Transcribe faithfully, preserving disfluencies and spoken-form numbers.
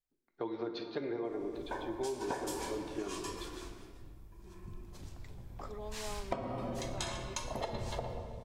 여기서 직장 생활하는 것도 즐거운 그런 기회인 거죠. 그러면